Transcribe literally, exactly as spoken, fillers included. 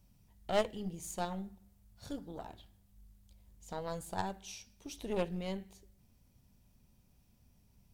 a emissão regular. São lançados posteriormente